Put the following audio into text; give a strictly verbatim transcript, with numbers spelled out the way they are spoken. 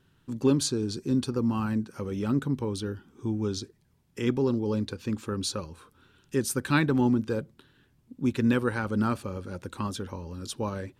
glimpses into the mind of a young composer who was able and willing to think for himself. It's the kind of moment that we can never have enough of at the concert hall, and it's why